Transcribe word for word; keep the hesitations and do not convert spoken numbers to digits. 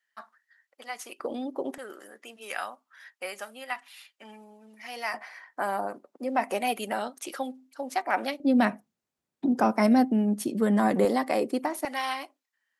Ờ, thế là chị cũng cũng thử tìm hiểu. Thế giống như là, ừm, hay là, ờ nhưng mà cái này thì nó chị không không chắc lắm nhá, nhưng mà, ừm, có cái mà, ừm, chị vừa nói đấy là cái Vipassana ấy.